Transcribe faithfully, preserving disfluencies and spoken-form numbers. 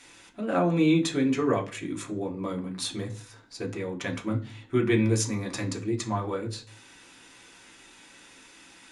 "Allow me to interrupt you for one moment, Smith," said the old gentleman, who had been listening attentively to my words.